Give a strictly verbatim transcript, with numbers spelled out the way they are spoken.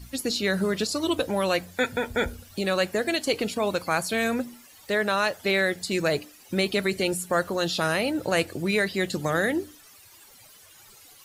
this year who are just a little bit more like, uh, uh, uh, you know, like they're going to take control of the classroom. They're not there to like make everything sparkle and shine. Like we are here to learn.